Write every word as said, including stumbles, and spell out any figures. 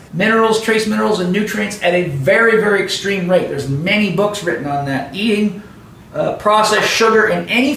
minerals, trace minerals, and nutrients at a very, very extreme rate. There's many books written on that. Eating uh, processed sugar in any